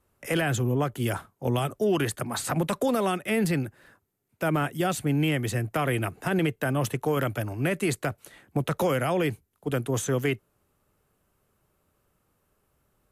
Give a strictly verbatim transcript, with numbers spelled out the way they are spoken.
eläinsuojelulakia ollaan uudistamassa. Mutta kuunnellaan ensin tämä Jasmin Niemisen tarina. Hän nimittäin osti koiranpenun netistä, mutta koira oli, kuten tuossa jo viittasin,